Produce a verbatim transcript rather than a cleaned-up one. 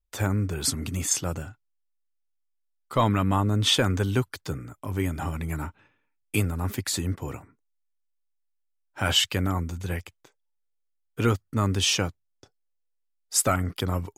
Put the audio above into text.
tänder som gnisslade. Kameramannen kände lukten av enhörningarna innan han fick syn på dem. Härsken andedräkt, ruttnande kött, stanken av